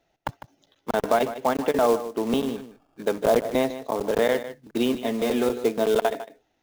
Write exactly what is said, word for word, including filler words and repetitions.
My wife pointed out to me the brightness of the red, green and yellow signal light.